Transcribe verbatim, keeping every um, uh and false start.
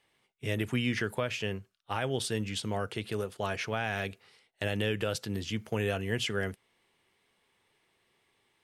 And if we use your question, I will send you some Articulate Fly swag. And I know, Dustin, as you pointed out on your Instagram,